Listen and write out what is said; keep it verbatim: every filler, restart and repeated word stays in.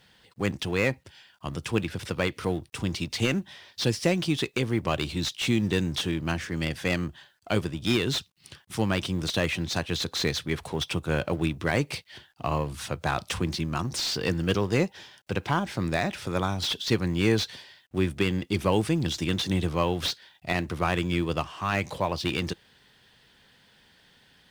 went to air on the twenty-fifth of April twenty ten. So thank you to everybody who's tuned in to Mushroom F M over the years for making the station such a success. We, of course, took a, a wee break of about twenty months in the middle there. But apart from that, for the last seven years, we've been evolving as the internet evolves and providing you with a high-quality entertainment.